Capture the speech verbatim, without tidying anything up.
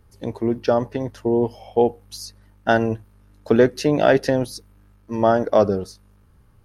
include jumping through hoops and collecting items, among others.